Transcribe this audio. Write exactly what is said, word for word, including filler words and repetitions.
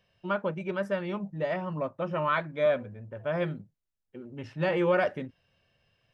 معاك وتيجي مثلا يوم تلاقيها ملطشه معاك جامد، انت فاهم، مش لاقي ورق